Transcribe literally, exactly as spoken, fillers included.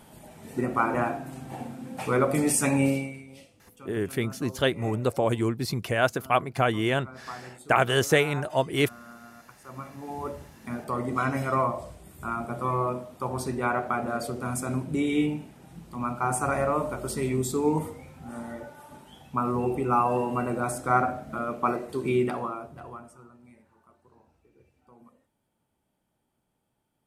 fængslet i tre måneder for at have hjulpet sin kæreste frem i karrieren. Der har været sagen om F. Kata tokoh sejarah pada Sultan Hasanuddin, Makassar ero, kata Syekh Yusuf, Malu Pilau Madagaskar, paletui dakwah dakwah selenge.